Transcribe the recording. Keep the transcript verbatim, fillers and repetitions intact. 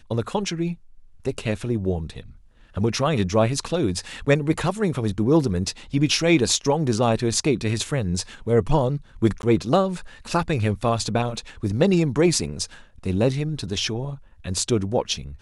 On the contrary, they carefully warmed him, and were trying to dry his clothes, when, recovering from his bewilderment, he betrayed a strong desire to escape to his friends, whereupon, with great love, clapping him fast about, with many embracings, they led him to the shore, and stood watching,